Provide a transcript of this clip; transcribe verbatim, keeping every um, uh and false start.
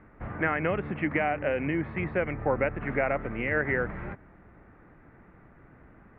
Now I noticed that you've got a new C seven Corvette that you've got up in the air here.